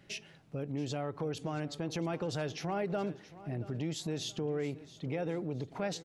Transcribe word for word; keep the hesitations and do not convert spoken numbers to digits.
But NewsHour correspondent Spencer Michaels has tried them and produced this story together with the quest